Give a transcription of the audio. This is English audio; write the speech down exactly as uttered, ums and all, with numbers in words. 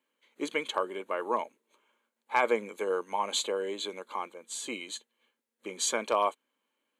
is being targeted by Rome, having their monasteries and their convents seized, being sent off